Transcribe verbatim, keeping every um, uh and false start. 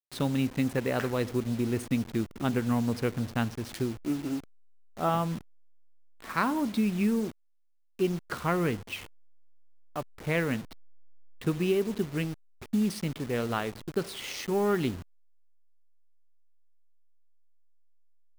so many things that they otherwise wouldn't be listening to under normal circumstances too. Mm-hmm. Um, how do you encourage a parent to be able to bring peace into their lives? Because surely